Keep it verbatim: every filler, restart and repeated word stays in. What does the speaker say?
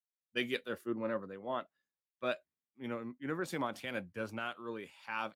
they get their food whenever they want. But, you know, University of Montana does not really have